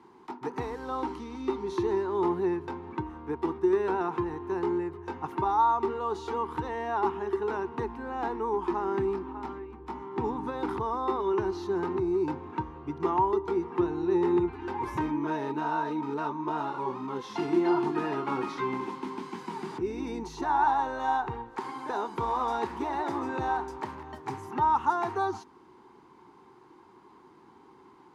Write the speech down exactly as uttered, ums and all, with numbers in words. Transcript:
ואלוקים שאוהב ופותח את הלב, אף פעם לא שוכח איך לתת לנו חיים, ובכל השנים בדמעות מתפללים, עושים העיניים למרום, משיח מבקשים. אינשאללה תבוא הגאולה, נשמח חדש